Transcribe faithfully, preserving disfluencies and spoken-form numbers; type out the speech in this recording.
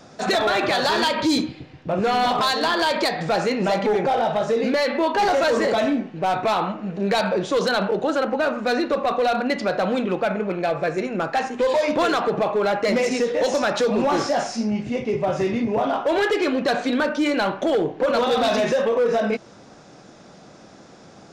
Stéphane alalaki. Non, alalaki atvazeli nzaki bokala faseli. Mais bokala faseli. Papa, nga sozana okozana bokala faseli to pakola net bata mwindi loka bino nga vaseline makasi pona ko pakola tenti okoma chomo. Moi ça signifie que vaseline wana. Au moins que muta filma qui est en cours pona ko